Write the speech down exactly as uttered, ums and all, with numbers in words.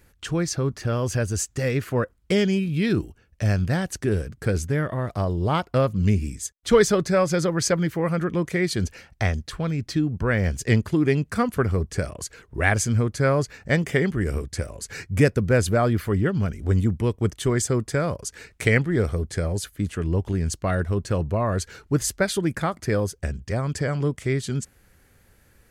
Choice Hotels has a stay for any you. And that's good, because there are a lot of me's. Choice Hotels has over seventy-four hundred locations and twenty-two brands, including Comfort Hotels, Radisson Hotels, and Cambria Hotels. Get the best value for your money when you book with Choice Hotels. Cambria Hotels feature locally inspired hotel bars with specialty cocktails and downtown locations.